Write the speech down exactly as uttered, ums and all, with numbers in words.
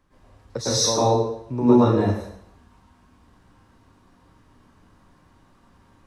Ysgol Mlynedd.